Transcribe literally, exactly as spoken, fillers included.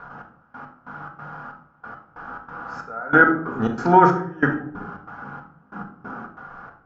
Салют, не слушай Вику.